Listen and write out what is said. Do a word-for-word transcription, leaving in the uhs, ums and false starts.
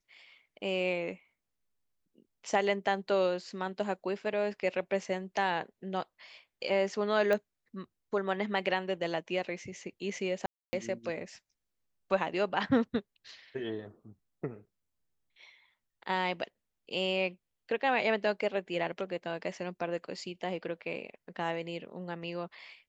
Eh, Salen tantos mantos acuíferos que representa, no, es uno de los m- pulmones más grandes de la Tierra y si, si- y si desaparece, Y, pues, pues adiós va. sí. Ay, bueno, eh, creo que ya me tengo que retirar porque tengo que hacer un par de cositas y creo que acaba de venir un amigo.